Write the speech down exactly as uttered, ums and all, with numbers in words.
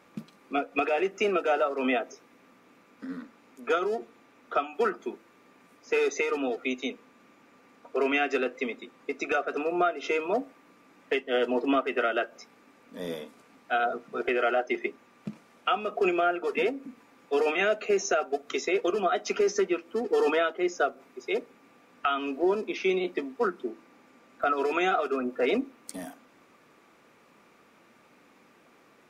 مقالتين مقالة أوروميات قروا كمبلتو سيرو موفيتين أوروميا جلت ميتي اتقافة مما نشيمو موتما فيدرالات فيدرالاتي في أما كوني مال قدي أوروميا كيسا بوكيسي أوروما أتش كيسا جرتو أوروميا كيسا بوكيسي أنغون إشيني تبولتو كان أوروميا أو دونتين